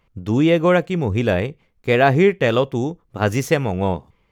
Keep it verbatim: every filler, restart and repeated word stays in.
দুই এগৰাকী মহিলাই কেৰাহীৰ তেলতো ভাজিছে মঙহ